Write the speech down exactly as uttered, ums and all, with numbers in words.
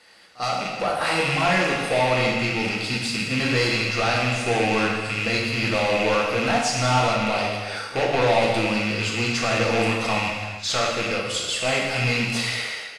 Uh, but I admire the quality in people that keeps them innovating, driving forward, and making it all work. And that's not unlike what we're all doing as we try to overcome sarcoidosis, right? I mean,